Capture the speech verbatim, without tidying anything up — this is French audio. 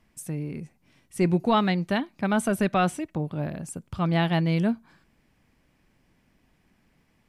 C'est, c'est beaucoup en même temps. Comment ça s'est passé pour euh, cette première année-là?